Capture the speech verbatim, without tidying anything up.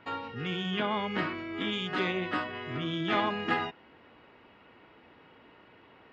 নিয়ম ই যে নিয়ম